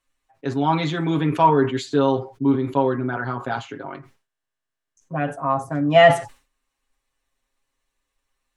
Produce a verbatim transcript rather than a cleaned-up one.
as long as you're moving forward, you're still moving forward no matter how fast you're going. That's awesome. Yes.